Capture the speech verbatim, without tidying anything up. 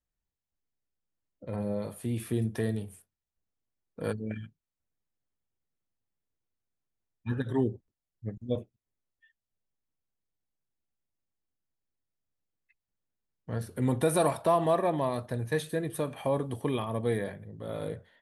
آه في فين تاني؟ آه هذا جروب. بالظبط. بس المنتزه رحتها مرة ما تنساش تاني بسبب حوار دخول العربية يعني بقى.